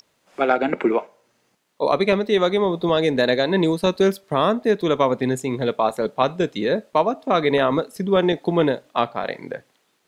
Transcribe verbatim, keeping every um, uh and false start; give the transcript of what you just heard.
බලාගන්න පුළුවන්. අපි කැමති ඒ වගේම ඔබතුමාගෙන් දැනගන්න නිව් සවුත් වේල්ස් ප්‍රාන්තය තුල පවතින සිංහල පාසල් පද්ධතිය පවත්වාගෙන යාම සිදුවන්නේ කුමන ආකාරයෙන්ද?